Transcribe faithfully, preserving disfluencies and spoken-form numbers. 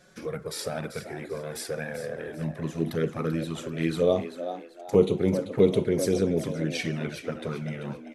vorrei passare perché dicono essere non plus ultra del paradiso sull'isola. Puerto, Prin- Puerto Princesa è molto più vicino rispetto al Nilo.